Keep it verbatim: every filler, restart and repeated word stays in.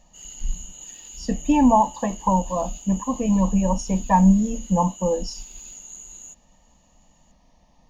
Ce Piémont très pauvre ne pouvait nourrir ses familles nombreuses.